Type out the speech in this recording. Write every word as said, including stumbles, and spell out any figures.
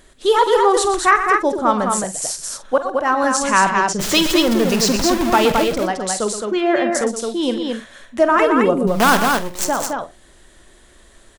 He had the most practical common sense, well-balanced habits of thinking and living, supported by an intellect so clear and so keen that I knew of none itself.